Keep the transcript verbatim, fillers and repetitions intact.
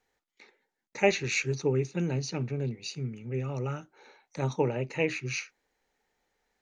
开始时作为芬兰象征的女性名为奥拉，但后来开始使